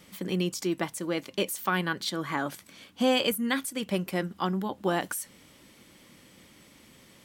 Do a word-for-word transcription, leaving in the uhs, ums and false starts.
definitely need to do better with. It's financial health. Here is Natalie Pinkham on what works.